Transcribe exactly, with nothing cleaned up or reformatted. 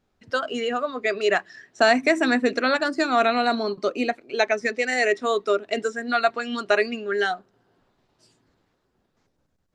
esto y dijo como que, mira, ¿sabes qué? Se me filtró la canción, ahora no la monto. Y la, la canción tiene derecho de autor, entonces no la pueden montar en ningún lado.